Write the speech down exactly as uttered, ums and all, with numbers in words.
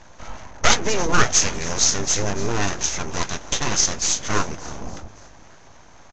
I've been watching you since you emerged from that accursed stronghold.